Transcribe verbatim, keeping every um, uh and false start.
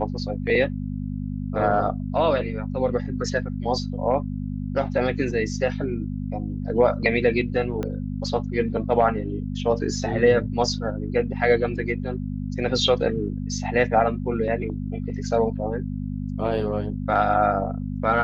عاصفة صيفية. اه. فا اه يعني يعتبر بحب أسافر في مصر. اه رحت أماكن زي الساحل، كان أجواء جميلة جدا وانبسطت جدا طبعا. يعني الشواطئ الساحلية في مم. مصر يعني بجد حاجة جامدة جدا، تنافس الشواطئ الساحلية في العالم كله يعني، وممكن تكسبهم كمان. ايوه ايوه. ف... فأنا